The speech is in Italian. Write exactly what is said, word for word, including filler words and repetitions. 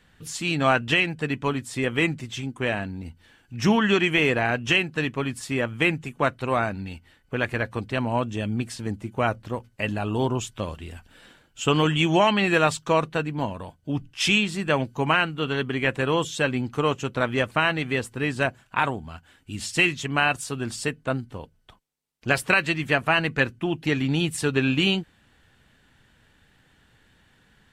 Sino, agente di polizia, venticinque anni. Giulio Rivera, agente di polizia, ventiquattro anni. Quella che raccontiamo oggi a Mix ventiquattro è la loro storia. Sono gli uomini della scorta di Moro, uccisi da un comando delle Brigate Rosse all'incrocio tra via Fani e via Stresa a Roma, il sedici marzo del settantotto. La strage di via Fani per tutti è l'inizio dell'in